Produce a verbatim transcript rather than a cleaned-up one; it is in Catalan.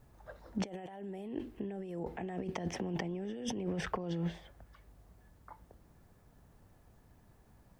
Generalment no viu en hàbitats muntanyosos ni boscosos.